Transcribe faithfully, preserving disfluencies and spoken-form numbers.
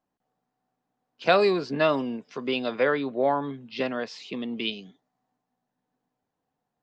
Kelly was known for being a very warm, generous human being.